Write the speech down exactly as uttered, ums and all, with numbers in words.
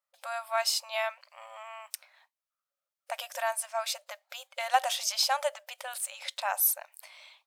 były właśnie mm, takie, które nazywały się The Be- lata sześćdziesiąte, The Beatles i ich czasy.